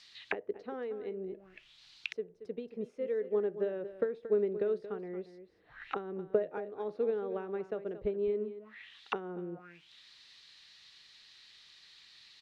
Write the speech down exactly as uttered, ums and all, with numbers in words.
at the time, and to, to be considered one of the first women ghost hunters. Um, but I'm also going to allow myself an opinion. Um,